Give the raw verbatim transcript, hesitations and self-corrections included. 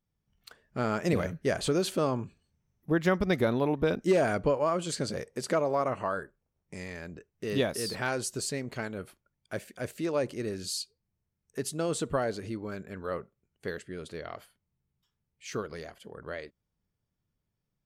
Uh, anyway, yeah. yeah. So this film, we're jumping the gun a little bit. Yeah, but well, I was just gonna say it's got a lot of heart, and it yes. it has the same kind of. I, f- I feel like it is. It's no surprise that he went and wrote Ferris Bueller's Day Off shortly afterward, right?